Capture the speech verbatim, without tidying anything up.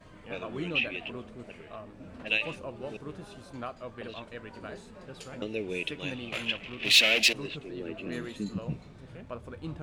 Yeah, we know that Bluetooth, um, first of all, Bluetooth is not available on every device. That's right. On their way to my Secondly, you know, Bluetooth, Besides, Bluetooth is very slow, okay. But for the internet